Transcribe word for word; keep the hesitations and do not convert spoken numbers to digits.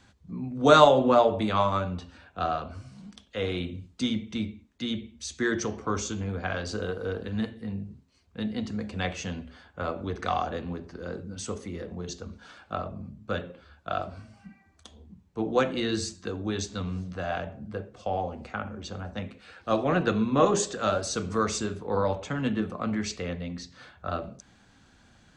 well, well beyond uh, a deep, deep, deep spiritual person who has a, a, an, an, an intimate connection uh, with God and with uh, Sophia and wisdom. Um, but uh, but what is the wisdom that that Paul encounters? And I think uh, one of the most uh, subversive or alternative understandings uh,